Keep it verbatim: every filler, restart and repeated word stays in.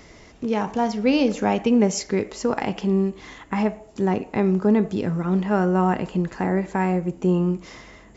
Yeah, plus Ray is writing the script, so I can I have like I'm gonna be around her a lot. I can clarify everything.